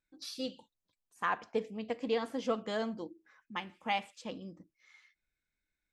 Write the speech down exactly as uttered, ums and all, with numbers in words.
antigo, sabe? Teve muita criança jogando Minecraft ainda.